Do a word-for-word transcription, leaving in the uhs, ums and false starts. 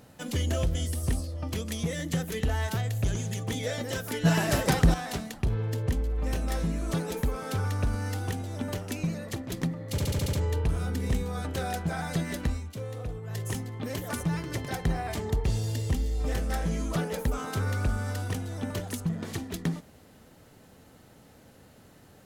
Be novice, you be angel for life. Yeah, you be be angel for life.